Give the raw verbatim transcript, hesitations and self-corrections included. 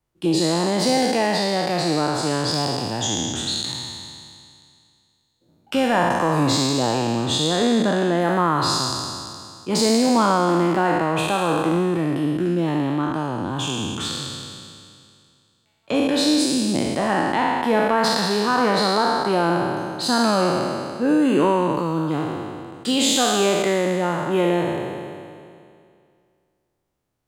Kiseäinen selkäänsä ja käsivarsiaan särkiväsymyksestä. Kevät kohisi yläilmoissa ja ympärillä ja maassa, ja sen jumalallinen kaipaus tavoitti myyränkin pimeän ja matalan asumuksen. Eipä siis ihme, että hän äkkiä paiskasi harjansa lattiaan, sanoi hyi olkoon ja kissa vieköön ja vielä